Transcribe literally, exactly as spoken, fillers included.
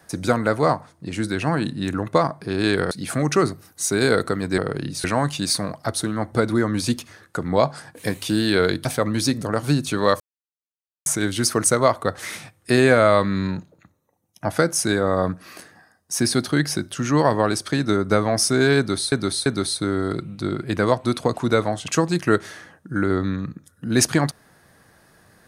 c'est bien de l'avoir. Il y a juste des gens, ils, ils l'ont pas, et euh, ils font autre chose. C'est euh, comme il y a des euh, gens qui sont absolument pas doués en musique, comme moi, et qui euh, pas faire de musique dans leur vie, tu vois. C'est juste, faut le savoir, quoi. Et euh, en fait, c'est... Euh, C'est ce truc, c'est toujours avoir l'esprit de, d'avancer, de se, de se, de se, de, et d'avoir deux, trois coups d'avance. J'ai toujours dit que le, le, l'esprit entre